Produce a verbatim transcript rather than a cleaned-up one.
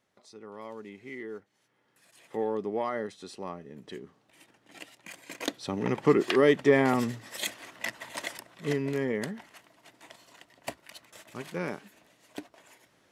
that are already here for the wires to slide into. So I'm going to put it right down in there like that.